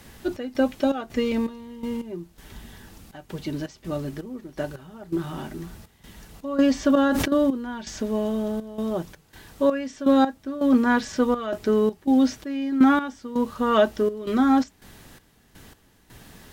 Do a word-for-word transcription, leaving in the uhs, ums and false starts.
Оце й топтатимем. А потім заспівали дружно, так гарно-гарно. Ой, свату наш сват, ой, свату наш свату, пусти нас у хату, нас